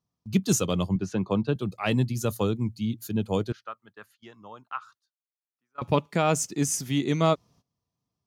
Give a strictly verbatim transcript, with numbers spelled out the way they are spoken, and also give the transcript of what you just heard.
gibt es aber noch ein bisschen Content und eine dieser Folgen, die findet heute statt mit der vier neun acht. Dieser Podcast ist wie immer